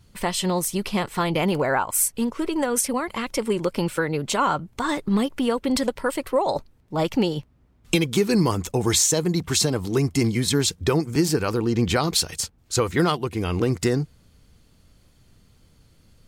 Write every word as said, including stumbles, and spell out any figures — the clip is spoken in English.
Professionals you can't find anywhere else, including those who aren't actively looking for a new job, but might be open to the perfect role, like me. In a given month, over seventy percent of LinkedIn users don't visit other leading job sites. So if you're not looking on LinkedIn...